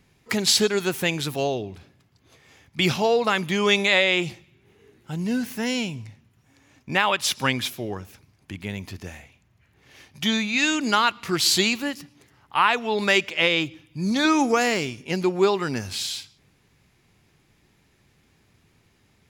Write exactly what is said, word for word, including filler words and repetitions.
Consider the things of old. Behold, I'm doing a, a new thing. Now it springs forth, beginning today. Do you not perceive it? I will make a new way in the wilderness